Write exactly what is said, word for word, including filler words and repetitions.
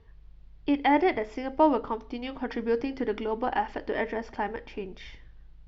IT added that Singapore will continue contributing to the global effort to address climate change